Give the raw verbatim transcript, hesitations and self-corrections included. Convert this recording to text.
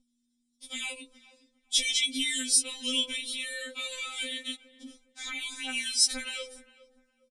So, changing gears a little bit here, uh, how he is kind of